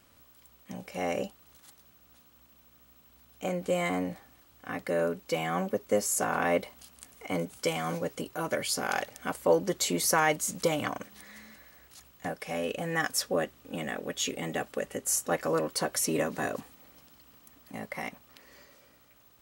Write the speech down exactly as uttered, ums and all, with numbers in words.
Okay, and then I go down with this side and down with the other side. I fold the two sides down. Okay, and that's what, you know, what you end up with. It's like a little tuxedo bow. Okay.